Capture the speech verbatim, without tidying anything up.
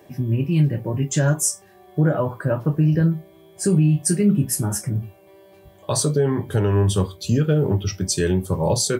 in Medien der Bodycharts oder auch Körperbildern sowie zu den Gipsmasken. Außerdem können uns auch Tiere unter speziellen Voraussetzungen